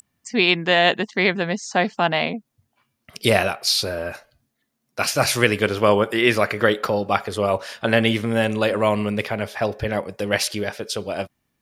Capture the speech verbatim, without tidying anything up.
between the, the three of them is so funny. Yeah, that's uh, that's that's really good as well. It is like a great callback as well. And then even then later on when they're kind of helping out with the rescue efforts or whatever,